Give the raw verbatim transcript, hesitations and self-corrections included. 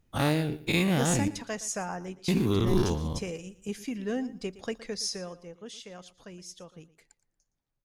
Weil Das est A I intéressant, l'étude de l'Antiquité et fut l'un des précurseurs des recherches préhistoriques.